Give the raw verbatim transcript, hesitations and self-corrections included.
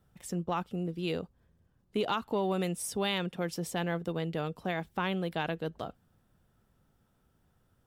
and blocking the view. The Aqua woman swam towards the center of the window, and Clara finally got a good look.